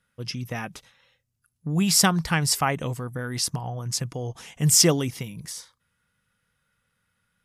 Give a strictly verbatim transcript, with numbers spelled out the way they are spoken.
that we sometimes fight over very small and simple and silly things.